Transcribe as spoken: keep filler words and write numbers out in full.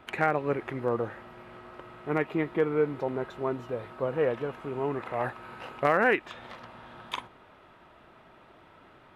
catalytic converter. And I can't get it in until next Wednesday. But hey, I get a free loaner car. Alright.